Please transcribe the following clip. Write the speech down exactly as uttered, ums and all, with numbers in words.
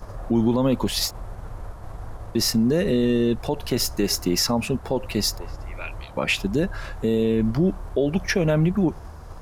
uygulama ekosisteminde e, podcast desteği, Samsung Podcast desteği vermeye başladı. E, bu oldukça önemli bir